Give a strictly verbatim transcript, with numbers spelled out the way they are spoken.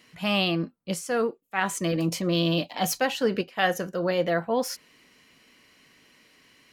pain is so fascinating to me, especially because of the way their whole